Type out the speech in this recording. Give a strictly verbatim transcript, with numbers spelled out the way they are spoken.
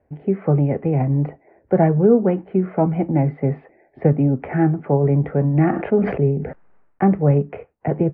Thank you fully at the end, but I will wake you from hypnosis so that you can fall into a natural sleep and wake at the